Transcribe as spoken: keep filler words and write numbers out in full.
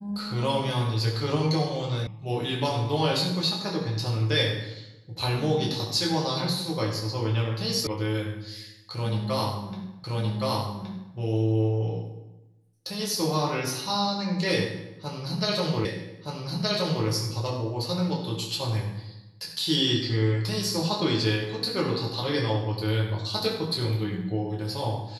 그러면 이제 그런 경우는 뭐 일반 운동화를 신고 시작해도 괜찮은데 발목이 다치거나 할 수가 있어서, 왜냐면 테니스거든. 그러니까 그러니까 뭐 테니스화를 사는 게 한 한 달 정도 한 한 달 정도 레슨 받아보고 사는 것도 추천해. 특히 그 테니스화도 이제 코트별로 다 다르게 나오거든. 막 하드 코트용도 있고. 그래서